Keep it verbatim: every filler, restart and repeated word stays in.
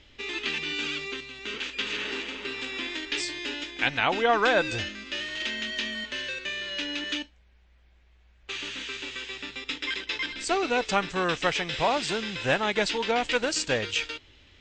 And now we are red. So that time for a refreshing pause, and then I guess we'll go after this stage.